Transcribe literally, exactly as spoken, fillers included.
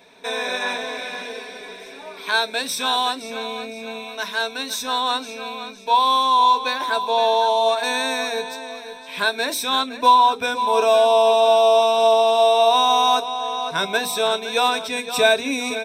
همشان همشان باب حوائج، همشان باب مراد، همشان یا که کریم